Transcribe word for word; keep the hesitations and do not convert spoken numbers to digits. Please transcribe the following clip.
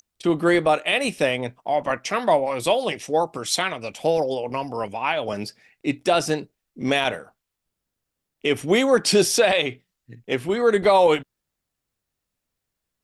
to agree about anything. Oh, but Timbo is only four percent of the total number of Iowans. It doesn't matter. If we were to say, if we were to go